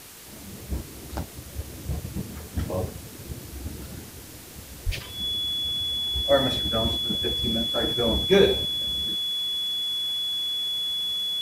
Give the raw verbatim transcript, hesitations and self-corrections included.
All right, Mister Jones, it's been fifteen minutes. How are you feeling? Good.